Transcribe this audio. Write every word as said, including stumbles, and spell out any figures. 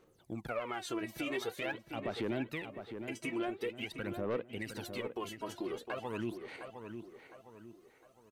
Un programa sobre cine social apasionante, apasionante, estimulante y esperanzador en estos tiempos oscuros. Algo de luz, algo de luz, algo de luz.